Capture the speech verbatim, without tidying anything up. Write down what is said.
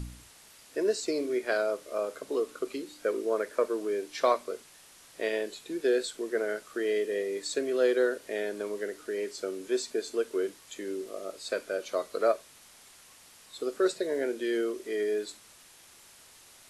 In this scene we have a couple of cookies that we want to cover with chocolate. And to do this, we're going to create a simulator, and then we're going to create some viscous liquid to uh, set that chocolate up. So the first thing I'm going to do is